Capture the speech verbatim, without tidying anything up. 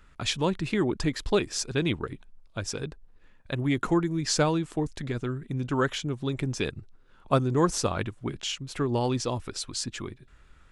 "I should like to hear what takes place, at any rate," I said, and we accordingly sallied forth together in the direction of Lincoln's Inn, on the north side of which Mister Lawley's office was situated.